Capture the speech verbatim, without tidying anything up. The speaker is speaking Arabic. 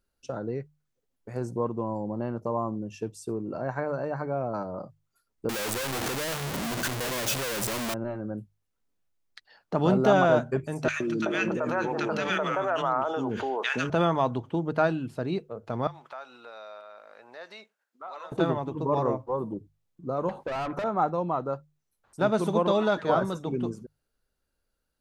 عليه، بحيث برضه منعني طبعا من الشيبس ولا اي حاجه، اي حاجه للعظام وكده. ممكن بقى اشيل العظام منعني منها. طب وانت اقل حاجه انت البيبسي انت تابعت انت انت متابع مع متابع مع انهي دكتور؟ يعني انت متابع مع الدكتور بتاع الفريق تمام، بتاع ال- النادي، ولا رحت متابع مع دكتور دكتور بره بره؟ برضه. لا رحت، انا متابع مع ده ومع ده، بس لا بس دكتور كنت بره اقول لك يا هو عم اساسي الدكتور بالنسبه